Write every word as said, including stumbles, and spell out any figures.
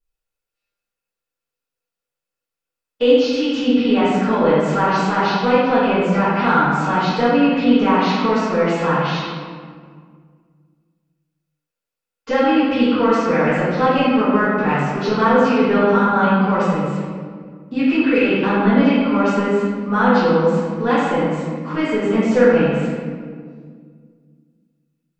https colon slash slash flightplugins.com slash wp dash courseware slash W P Courseware is a plugin for WordPress which allows you to build online courses. You can create unlimited courses, modules, lessons, quizzes and surveys.